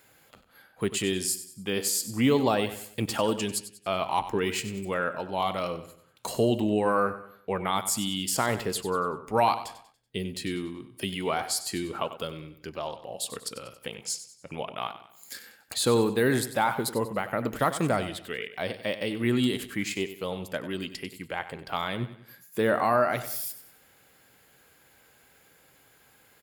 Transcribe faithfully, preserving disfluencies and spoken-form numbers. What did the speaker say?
which is this real life intelligence uh, operation where a lot of Cold War or Nazi scientists were brought into the U S to help them develop all sorts of things and whatnot. So there's that historical background. The production value is great. I, I, I really appreciate films that really take you back in time. There are, I th-